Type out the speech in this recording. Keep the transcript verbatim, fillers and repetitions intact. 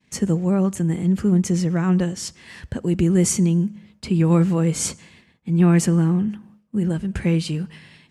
to the worlds and the influences around us, but we be listening to your voice and yours alone. We love and praise you.